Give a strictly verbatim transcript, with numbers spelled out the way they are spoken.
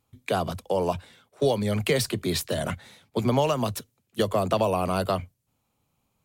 tykkäävät olla huomion keskipisteenä. Mutta me molemmat, joka on tavallaan aika